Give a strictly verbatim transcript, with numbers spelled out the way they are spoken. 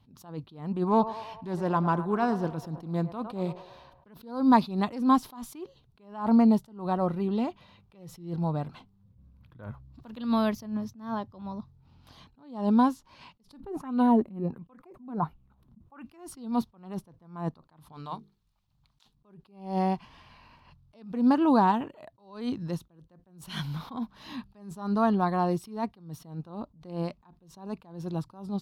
sabe quién. Vivo desde la amargura, desde el resentimiento, que prefiero imaginar. Es más fácil quedarme en este lugar horrible que decidir moverme. Claro. Porque el moverse no es nada cómodo. No, y además, estoy pensando en... ¿por qué? Bueno, ¿por qué decidimos poner este tema de tocar fondo? Porque, en primer lugar, hoy desperté pensando, pensando en lo agradecida que me siento de, a pesar de que a veces las cosas no,